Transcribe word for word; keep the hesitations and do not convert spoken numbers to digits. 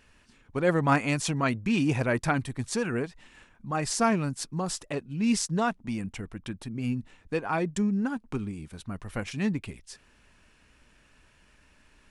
Whatever my answer might be, had I time to consider it, my silence must at least not be interpreted to mean that I do not believe as my profession indicates.